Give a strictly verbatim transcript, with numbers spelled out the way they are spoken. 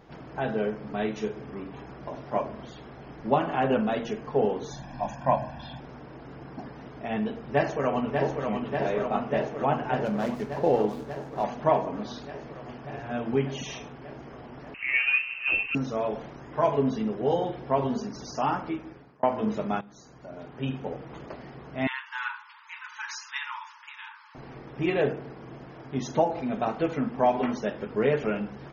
other major root of problems, one other major cause of problems. And that's what I want to that's what I want to say about that one other major cause of problems, uh, which of problems in the world, problems in society, problems amongst uh, people. And uh, in the first letter of Peter, Peter is talking about different problems that the brethren